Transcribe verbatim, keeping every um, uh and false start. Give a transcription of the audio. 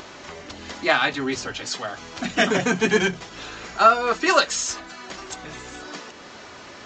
Yeah, I do research, I swear. uh, Felix!